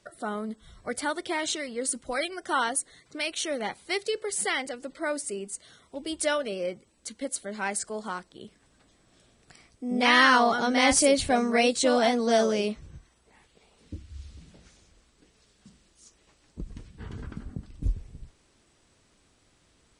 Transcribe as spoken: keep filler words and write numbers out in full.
phone or tell the cashier you're supporting the cause to make sure that fifty percent of the proceeds will be donated to Pittsford High School hockey. Now, a message from Rachel and Lily.